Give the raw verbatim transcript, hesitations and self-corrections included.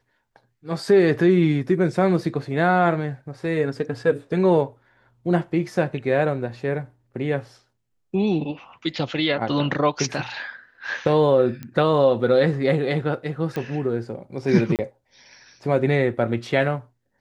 No sé, estoy, estoy pensando si cocinarme, no sé, no sé qué hacer. Tengo unas pizzas que quedaron de ayer, frías, Uh, pizza fría, todo un acá. rockstar. Pizza, todo, todo, pero es, es, es, go- es gozo puro eso, no sé qué te diga. Encima tiene parmigiano.